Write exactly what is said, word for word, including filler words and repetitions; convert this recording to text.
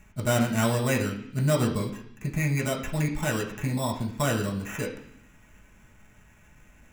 About an hour later, another boat, containing about twenty pirates, came off and fired on the ship.